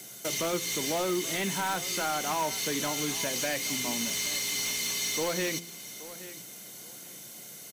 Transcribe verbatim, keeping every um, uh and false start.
both the low and high side off so you don't lose that vacuum on it. Go ahead.